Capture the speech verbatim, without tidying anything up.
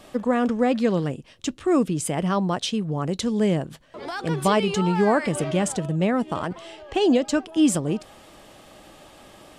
the ground regularly to prove, he said, how much he wanted to live. Welcome Invited to New, to New York as a guest of the marathon, Pena took easily